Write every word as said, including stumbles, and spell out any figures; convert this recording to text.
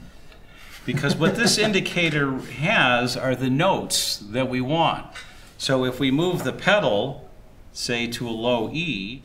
Because what this indicator has are the notes that we want. So if we move the pedal, say to a low E,